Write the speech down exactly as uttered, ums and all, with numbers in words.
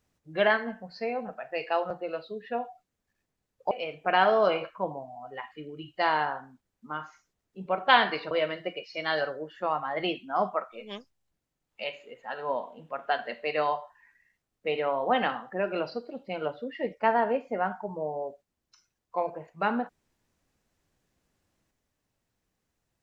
grandes museos, me parece que cada uno tiene lo suyo. El Prado es como la figurita más importante, y obviamente que llena de orgullo a Madrid, ¿no? Porque es, Ujú. es, es algo importante, pero, pero bueno, creo que los otros tienen lo suyo y cada vez se van como, como que van